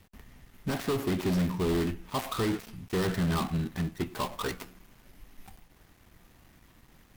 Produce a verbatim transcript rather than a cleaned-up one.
Natural features include Huff Creek, Jericho Mountain and Pidcock Creek.